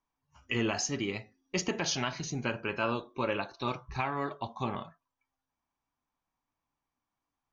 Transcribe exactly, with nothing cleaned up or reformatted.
En la serie, este personaje es interpretado por el actor Carroll O'Connor.